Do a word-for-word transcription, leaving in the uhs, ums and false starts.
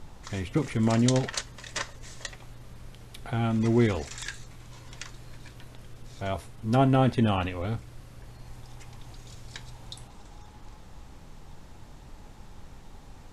a instruction manual and the wheel. Uh, nine ninety-nine it were.